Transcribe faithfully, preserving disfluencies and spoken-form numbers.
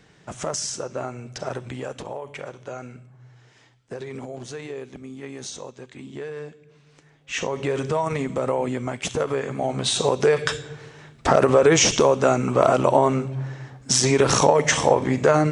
نفس زدن، تربیت ها کردن. در این حوزه علمیه صادقیه شاگردانی برای مکتب امام صادق پرورش دادن و الان زیر خاک خوابیدن.